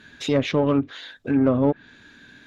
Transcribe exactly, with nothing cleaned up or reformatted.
فيها شغل اللي هو